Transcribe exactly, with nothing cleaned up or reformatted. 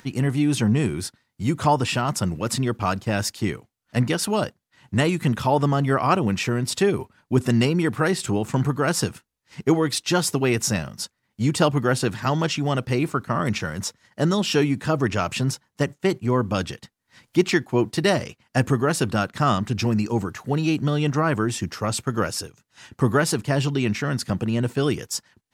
interviews or news, you call the shots on what's in your podcast queue. And guess what? Now you can call them on your auto insurance too, with the Name Your Price tool from Progressive. It works just the way it sounds. You tell Progressive how much you want to pay for car insurance, and they'll show you coverage options that fit your budget. Get your quote today at Progressive dot com to join the over twenty-eight million drivers who trust Progressive. Progressive Casualty Insurance Company and Affiliates.